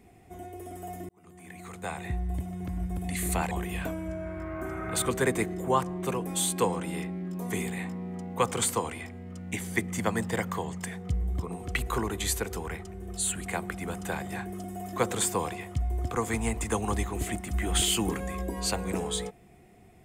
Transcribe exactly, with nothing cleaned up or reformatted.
Quello di ricordare, di fare storia. Ascolterete quattro storie vere, quattro storie effettivamente raccolte con un piccolo registratore sui campi di battaglia. Quattro storie provenienti da uno dei conflitti più assurdi, sanguinosi